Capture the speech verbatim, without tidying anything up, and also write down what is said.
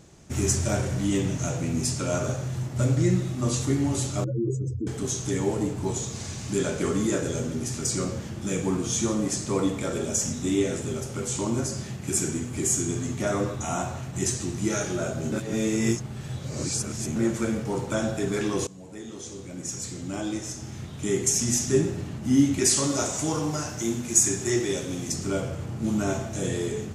estar bien administrada. También nos fuimos a ver los aspectos teóricos de la teoría de la administración, la evolución histórica de las ideas de las personas que se, que se dedicaron a estudiar la administración. Eh, también fue importante ver los modelos organizacionales que existen y que son la forma en que se debe administrar una eh,